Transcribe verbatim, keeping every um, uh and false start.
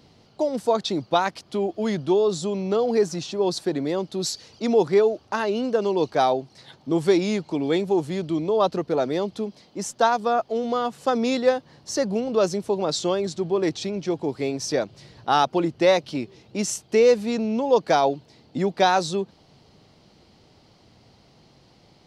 Com um forte impacto, o idoso não resistiu aos ferimentos e morreu ainda no local. No veículo envolvido no atropelamento estava uma família, segundo as informações do boletim de ocorrência. A Politec esteve no local e o caso